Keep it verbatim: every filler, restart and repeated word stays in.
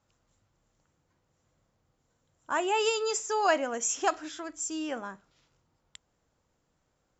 а я ей не ссорилась я пошутила